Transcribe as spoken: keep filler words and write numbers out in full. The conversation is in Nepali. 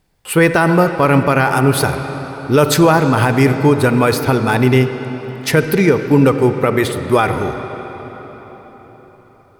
श्वेताम्बर परम्परा अनुसार लछुआर महावीरको जन्मस्थल मानिने क्षत्रिय कुण्डको प्रवेशद्वार हो।